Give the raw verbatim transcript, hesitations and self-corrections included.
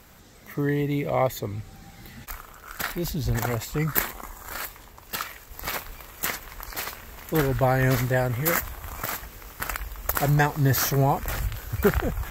Pretty awesome. This is interesting. Little biome down here. A mountainous swamp.